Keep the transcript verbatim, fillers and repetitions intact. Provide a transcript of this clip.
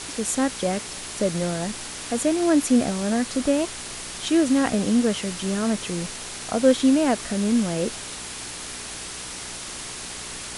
"The subject," said Nora. "Has anyone seen Eleanor today? She was not in English or geometry, although she may have come in late."